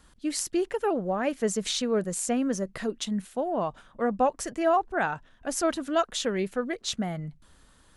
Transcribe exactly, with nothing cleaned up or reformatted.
You speak of a wife as if she were the same as a coach and four, or a box at the opera, a sort of luxury for rich men.